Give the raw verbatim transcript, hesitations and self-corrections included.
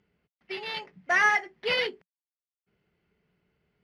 Pink bad key.